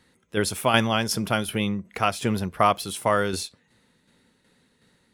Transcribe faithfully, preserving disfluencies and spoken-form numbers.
there's a fine line sometimes between costumes and props as far as